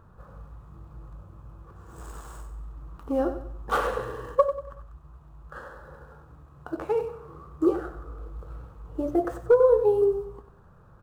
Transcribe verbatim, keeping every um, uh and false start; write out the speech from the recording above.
Yeah. Okay. Yeah. He's exploring.